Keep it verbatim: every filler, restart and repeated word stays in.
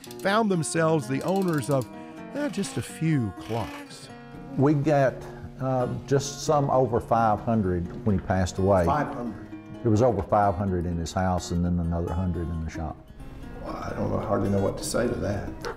found themselves the owners of eh, just a few clocks. We got uh, just some over five hundred when he passed away. five hundred? There was over five hundred in his house and then another one hundred in the shop. Well, I don't hardly know what to say to that.